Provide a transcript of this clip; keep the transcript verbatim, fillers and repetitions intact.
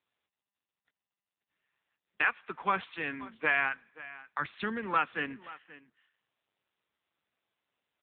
That's the question that our sermon lesson